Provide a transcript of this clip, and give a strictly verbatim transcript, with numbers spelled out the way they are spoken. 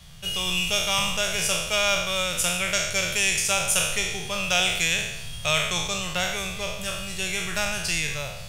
तो उनका काम था कि सबका संगठक करके एक साथ सबके कूपन डाल के टोकन उठा के उनको अपनी अपनी जगह बिठाना चाहिए था।